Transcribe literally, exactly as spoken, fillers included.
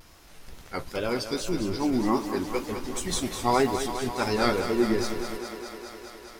Après l'arrestation de Jean Moulin, elle poursuit son travail de secrétariat à la délégation.